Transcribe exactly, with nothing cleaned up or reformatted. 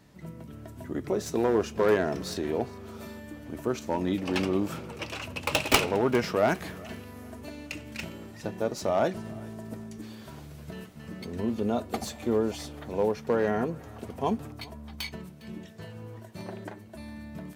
To replace the lower spray arm seal, we first of all need to remove the lower dish rack. Set that aside. Remove the nut that secures the lower spray arm to the pump.